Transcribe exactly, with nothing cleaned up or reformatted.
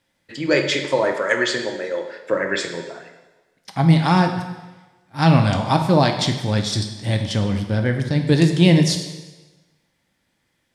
If you ate Chick-fil-A for every single meal for every single day. I mean, I I don't know. I feel like Chick-fil-A's just head and shoulders above everything. But again, it's